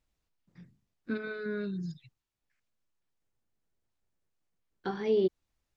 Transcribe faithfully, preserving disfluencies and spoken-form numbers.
Mm, ay,